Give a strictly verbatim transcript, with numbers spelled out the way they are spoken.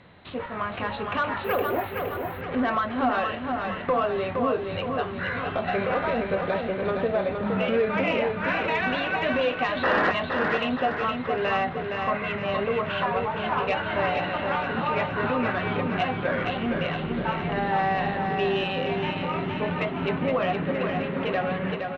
Det som man kanske kan tro när man hör Bollywood liksom. Alltså det låter inte så lätt, det låter väldigt brudigt. Lite det kanske, men jag trodde inte att man skulle komma in i en låt som var synligaste rummet ever i Indien. Vi får fett i håret för det är mycket av en